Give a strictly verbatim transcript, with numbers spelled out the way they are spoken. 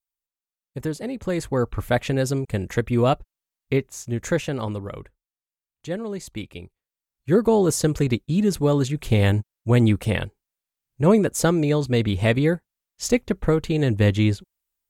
If there's any place where perfectionism can trip you up, it's nutrition on the road. Generally speaking, your goal is simply to eat as well as you can when you can. Knowing that some meals may be heavier, stick to protein and veggies